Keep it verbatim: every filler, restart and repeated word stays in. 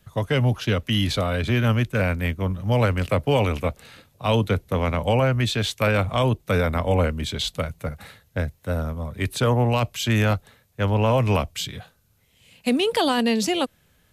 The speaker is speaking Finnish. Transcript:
kokemuksia piisaa, ei siinä mitään niin kuin molemmilta puolilta autettavana olemisesta ja auttajana olemisesta, että, että mä olen itse ollut lapsi ja, ja mulla on lapsia. Hei, minkälainen silloin